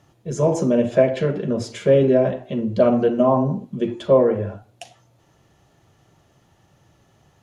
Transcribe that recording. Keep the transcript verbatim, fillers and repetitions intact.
It is also manufactured in Australia in Dandenong, Victoria.